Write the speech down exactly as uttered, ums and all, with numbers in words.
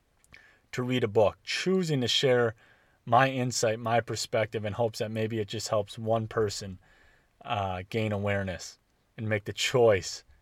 to read a book, choosing to share my insight, my perspective, in hopes that maybe it just helps one person uh, gain awareness and make the choice